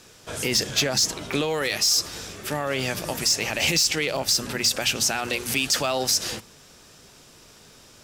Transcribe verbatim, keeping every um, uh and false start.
is just glorious. Ferrari have obviously had a history of some pretty special sounding V twelves.